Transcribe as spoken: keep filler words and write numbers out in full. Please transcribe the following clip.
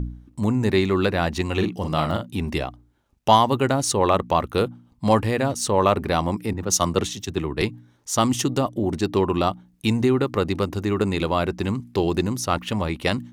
മുൻനിരയിലുള്ള രാജ്യങ്ങളിൽ ഒന്നാണ് India. Pavagada solar park, Modhera solar ഗ്രാമം എന്നിവ സന്ദർശിച്ചതിലൂടെ സംശുദ്ധ ഊർജ്ജത്തോടുള്ള ഇന്ത്യയുടെ പ്രതിബദ്ധതയുടെ നിലവാരത്തിനും തോതിനും സാക്ഷ്യം വഹിക്കാൻ